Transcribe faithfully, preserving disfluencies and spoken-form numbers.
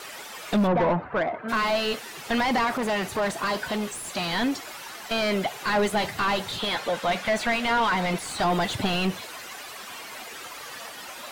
immobile. Desperate. I, when my back was at its worst, I couldn't stand, and I was like, I can't live like this right now. I'm in so much pain.